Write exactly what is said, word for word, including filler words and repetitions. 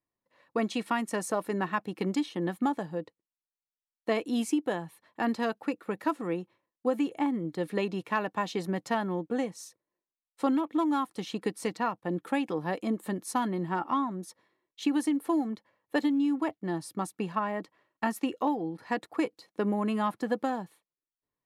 when she finds herself in the happy condition of motherhood. Their easy birth and her quick recovery were the end of Lady Calipash's maternal bliss, for not long after she could sit up and cradle her infant son in her arms, she was informed that a new wet nurse must be hired, as the old had quit the morning after the birth.